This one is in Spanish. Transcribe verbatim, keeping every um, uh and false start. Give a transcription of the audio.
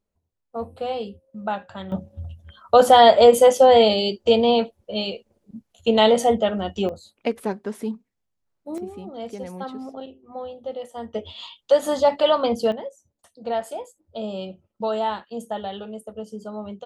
Ok, bacano. O sea, es eso de, tiene eh, finales alternativos. Exacto, sí, sí, sí, Mm, eso tiene está muchos. muy, muy interesante. Entonces, ya que lo mencionas, gracias. Eh, voy a instalarlo en este preciso momento.